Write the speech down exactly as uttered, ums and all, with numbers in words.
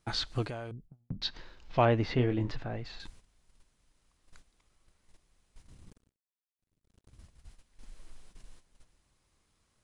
will go out via the serial interface.